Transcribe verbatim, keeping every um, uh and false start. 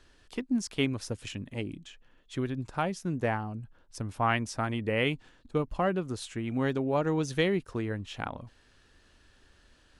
Kittens came of sufficient age, she would entice them down, some fine sunny day, to a part of the stream where the water was very clear and shallow.